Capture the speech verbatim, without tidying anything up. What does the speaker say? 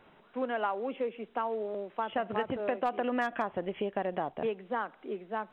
pună la ușă și stau față. Și ați găsit pe toată lumea acasă de fiecare dată. Exact, exact.